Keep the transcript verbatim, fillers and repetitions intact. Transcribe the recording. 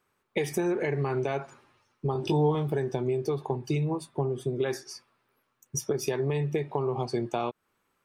Esta hermandad mantuvo enfrentamientos continuos con los ingleses, especialmente con los asentados.